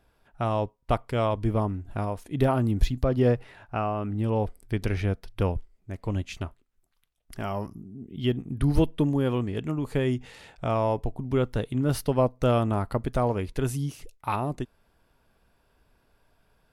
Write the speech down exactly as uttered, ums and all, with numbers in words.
tak by vám v ideálním případě mělo vydržet do nekonečna. Důvod tomu je velmi jednoduchý. Pokud budete investovat na kapitálových trzích a teď